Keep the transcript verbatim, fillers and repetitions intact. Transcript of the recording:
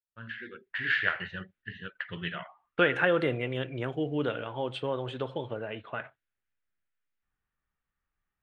但是这个芝士啊，这些这些这个味道。对，它有点黏黏黏糊糊的，然后所有东西都混合在一块。